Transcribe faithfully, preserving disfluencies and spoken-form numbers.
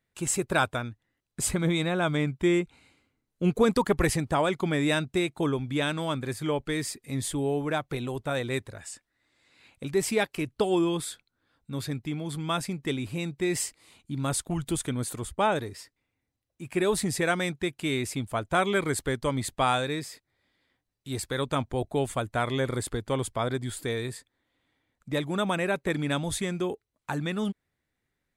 qué se tratan, se me viene a la mente un cuento que presentaba el comediante colombiano Andrés López en su obra Pelota de Letras. Él decía que todos nos sentimos más inteligentes y más cultos que nuestros padres. Y creo sinceramente que, sin faltarle respeto a mis padres, y espero tampoco faltarle respeto a los padres de ustedes, de alguna manera terminamos siendo al menos